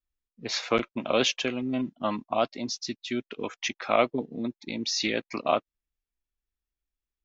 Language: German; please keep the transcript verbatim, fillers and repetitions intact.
Es folgten Ausstellungen am Art Institute of Chicago und im Seattle Art